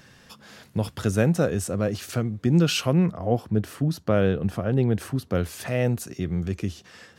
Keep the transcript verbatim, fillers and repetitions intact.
noch präsenter ist, aber ich verbinde schon auch mit Fußball und vor allen Dingen mit Fußballfans eben wirklich